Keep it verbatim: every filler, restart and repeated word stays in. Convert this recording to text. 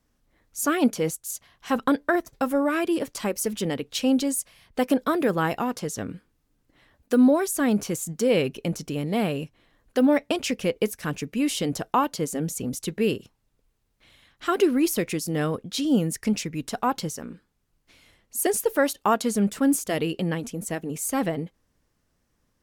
Scientists have unearthed a variety of types of genetic changes that can underlie autism. The more scientists dig into D N A, the more intricate its contribution to autism seems to be. How do researchers know genes contribute to autism? Since the first autism twin study in nineteen seventy-seven,